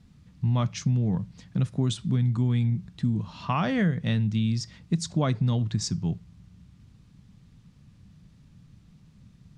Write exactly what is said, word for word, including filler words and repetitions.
much more. And of course, when going to higher N Ds, it's quite noticeable.